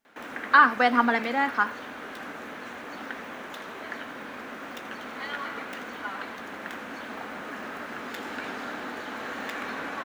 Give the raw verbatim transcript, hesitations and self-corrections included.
อ่ะแวนทำอะไรไม่ได้คะ